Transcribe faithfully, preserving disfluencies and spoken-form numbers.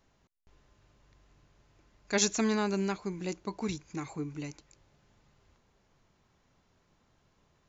кажется мне надо нахуй блядь покурить нахуй блядь